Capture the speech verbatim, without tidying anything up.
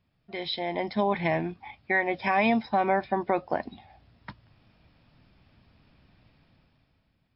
audition and told him, "You're an Italian plumber from Brooklyn."